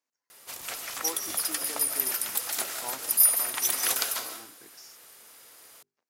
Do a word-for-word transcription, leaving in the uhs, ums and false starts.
forty-two delegations took part in the Five-Year Games Olympics.